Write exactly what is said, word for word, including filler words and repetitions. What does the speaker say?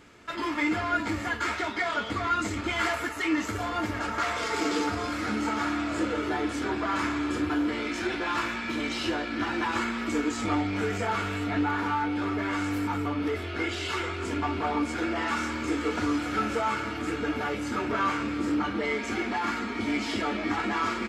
Moving on, you got the girl got a problem. She can't help but sing this song. Till the lights go out, till my legs give out. Can't shut my mouth till the smoke clears out and my heart no rest. I'ma lift this shit till my bones collapse. Till the roof comes off, till the lights go out, till my legs give out. Can't shut my mouth.